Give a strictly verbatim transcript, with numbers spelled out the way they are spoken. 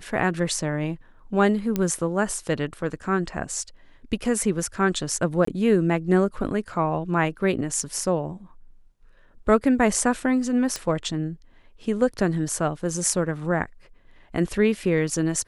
for adversary, one who was the less fitted for the contest, because he was conscious of what you magniloquently call my greatness of soul. Broken by sufferings and misfortune, he looked on himself as a sort of wreck, and three fears in his